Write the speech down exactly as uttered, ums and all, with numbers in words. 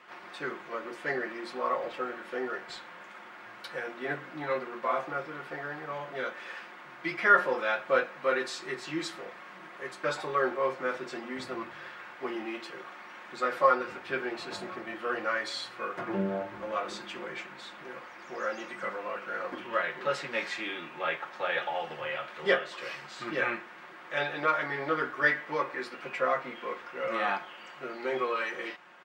too. Like with fingering, you use a lot of alternative fingerings. And you know, you know the Rabath method of fingering and all. Yeah, be careful of that, but but it's it's useful. It's best to learn both methods and use them when you need to, because I find that the pivoting system can be very nice for a lot of situations, you know, where I need to cover a lot of ground. Right. Plus, he makes you like play all the way up the yeah. low strings. Mm-hmm. Yeah. And, and I mean, another great book is the Petrarchy book. Uh, yeah. The Mengele.